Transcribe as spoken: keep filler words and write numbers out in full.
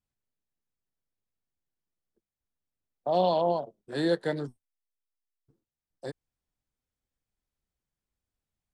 اه اه هي كانت